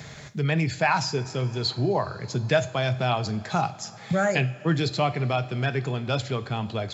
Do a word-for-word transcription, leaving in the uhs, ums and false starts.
the many facets of this war. It's a death by a thousand cuts. Right. And we're just talking about the medical industrial complex.